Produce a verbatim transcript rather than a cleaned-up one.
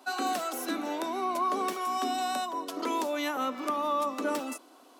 آسمونو روی ابرار است.